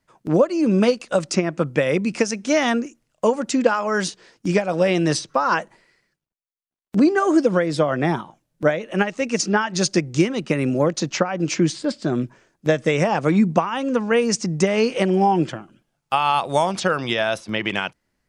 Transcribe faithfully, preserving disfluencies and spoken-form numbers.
What do you make of Tampa Bay? Because, again, over two dollars, you got to lay in this spot. We know who the Rays are now, right? And I think it's not just a gimmick anymore. It's a tried and true system that they have. Are you buying the Rays today and long term? Uh, long term, yes. Maybe not